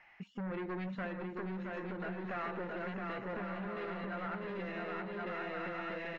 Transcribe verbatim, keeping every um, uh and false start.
Possiamo ricominciare, ricominciare tutto da capo, ovviamente con le lavaglie, lavaglie,